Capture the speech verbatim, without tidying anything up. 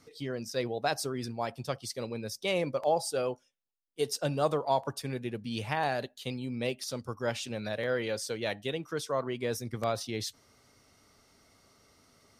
here and say, well, that's the reason why Kentucky's going to win this game. But also, it's another opportunity to be had. Can you make some progression in that area? So, yeah, getting Chris Rodriguez and Kavosiey